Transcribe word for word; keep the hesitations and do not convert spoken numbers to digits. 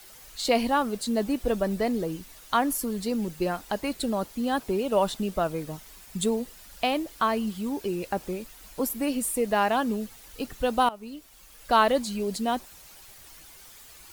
ਸ਼ਹਿਰਾਂ ਵਿੱਚ ਨਦੀ ਪ੍ਰਬੰਧਨ ਲਈ ਅਣਸੁਲਝੇ ਮੁੱਦਿਆਂ ਅਤੇ ਚੁਣੌਤੀਆਂ ਤੇ ਰੌਸ਼ਨੀ ਪਾਵੇਗਾ, ਜੋ ਐੱਨ ਆਈ ਯੂ ਏ ਅਤੇ ਉਸ ਦੇ ਹਿੱਸੇਦਾਰਾਂ ਨੂੰ ਇੱਕ ਪ੍ਰਭਾਵੀ ਕਾਰਜ ਯੋਜਨਾ